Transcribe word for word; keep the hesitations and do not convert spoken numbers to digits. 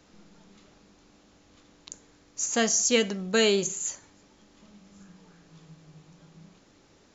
сосед бэйс